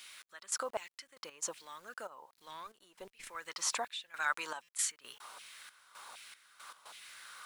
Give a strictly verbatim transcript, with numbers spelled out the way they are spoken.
Let us go back to the days of long ago, long even before the destruction of our beloved city.